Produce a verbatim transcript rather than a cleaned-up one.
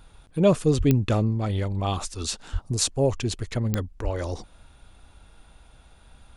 Enough has been done, my young masters, and the sport is becoming a broil.